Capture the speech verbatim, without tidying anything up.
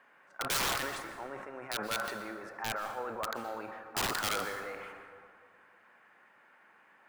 About finished, the only thing we have left to do is add our holy guacamole avocado verde.